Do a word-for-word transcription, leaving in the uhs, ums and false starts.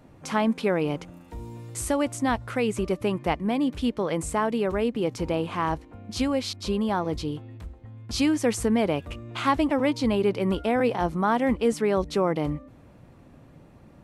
time period. So it's not crazy to think that many people in Saudi Arabia today have Jewish genealogy. Jews are Semitic, having originated in the area of modern Israel, Jordan.